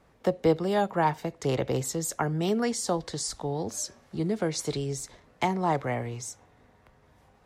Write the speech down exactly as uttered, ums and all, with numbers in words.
The bibliographic databases are mainly sold to schools, universities, and libraries.